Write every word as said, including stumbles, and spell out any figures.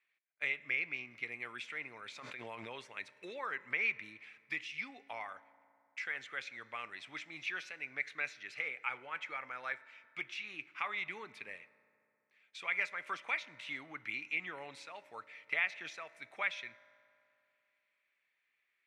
It may mean getting a restraining order, something along those lines. Or it may be that you are transgressing your boundaries, which means you're sending mixed messages. Hey, I want you out of my life, but gee, how are you doing today? So I guess my first question to you would be, in your own self-work, to ask yourself the question,